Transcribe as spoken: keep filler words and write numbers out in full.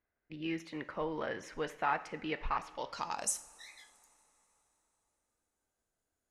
used in colas was thought to be a possible cause.